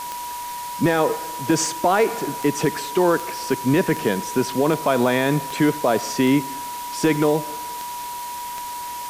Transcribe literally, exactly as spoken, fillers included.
Now, despite its historic significance, this one if by land, two if by sea signal